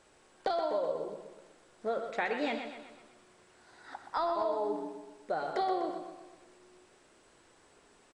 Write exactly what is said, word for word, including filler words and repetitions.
bo. Look, try it again. Oboe.